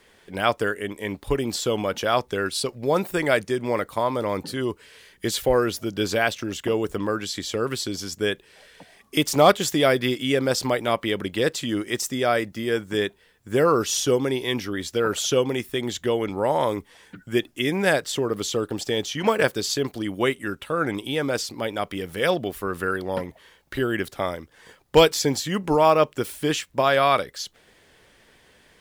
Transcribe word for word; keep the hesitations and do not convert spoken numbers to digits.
and out there and, and putting so much out there. So one thing I did want to comment on too, as far as the disasters go with emergency services, is that it's not just the idea E M S might not be able to get to you. It's the idea that there are so many injuries, there are so many things going wrong that in that sort of a circumstance, you might have to simply wait your turn and E M S might not be available for a very long period of time. But since you brought up the fish biotics,